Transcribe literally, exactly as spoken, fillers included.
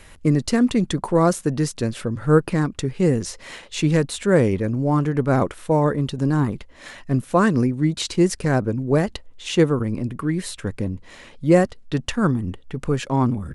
In attempting to cross the distance from her camp to his, she had strayed and wandered about far into the night, and finally reached his cabin wet, shivering, and grief-stricken, yet determined to push onward.